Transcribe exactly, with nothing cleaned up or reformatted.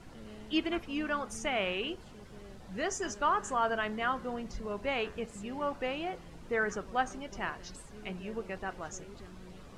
Even if you don't say, this is God's law that I'm now going to obey, if you obey it, there is a blessing attached, and you will get that blessing.